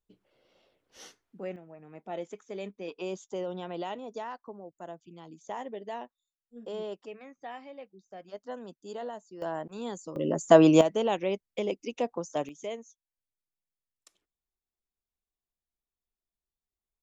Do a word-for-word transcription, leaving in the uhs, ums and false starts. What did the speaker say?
Bueno, bueno, me parece excelente. Este, doña Melania, ya como para finalizar, ¿verdad? Ujú. Eh, ¿qué mensaje le gustaría transmitir a la ciudadanía sobre la estabilidad de la red eléctrica costarricense?